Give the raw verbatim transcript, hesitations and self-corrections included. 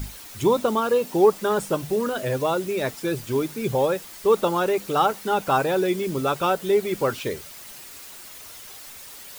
જો તમારે કોર્ટના સંપૂર્ણ અહેવાલની ઍક્સેસ જોઈતી હોય તો તમારે ક્લાર્કના કાર્યાલયની મુલાકાત લેવી પડશે.